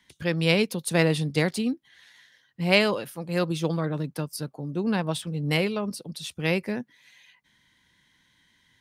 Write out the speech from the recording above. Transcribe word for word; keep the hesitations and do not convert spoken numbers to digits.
premier tot tweeduizend dertien. Heel, vond ik heel bijzonder dat ik dat uh, kon doen. Hij was toen in Nederland om te spreken.